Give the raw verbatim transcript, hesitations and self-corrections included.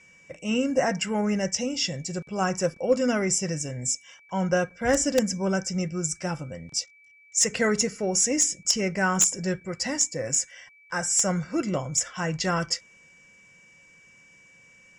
aimed at drawing attention to the plight of ordinary citizens under President Bola Tinubu's government. Security forces tear-gassed the protesters as some hoodlums hijacked